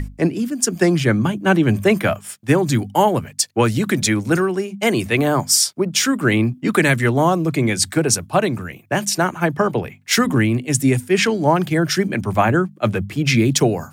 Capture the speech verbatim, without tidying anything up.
and even some things you might not even think of. They'll do all of it, while you can do literally anything else. With TruGreen, you can have your lawn looking as good as a putting green. That's not hyperbole. TruGreen is the official lawn care treatment provider of the P G A Tour.